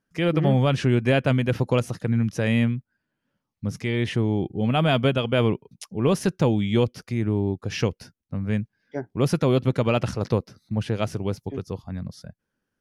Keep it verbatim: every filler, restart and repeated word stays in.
מזכיר אותו במובן שהוא יודע תמיד איפה כל השחקנים נמצאים, מזכיר לי שהוא, הוא אמנם מאבד הרבה, אבל הוא לא עושה טעויות כאילו קשות, אתה מבין? הוא לא עושה טעויות בקבלת החלטות, כמו שראסל ווסטברוק לצורך העניין עושה.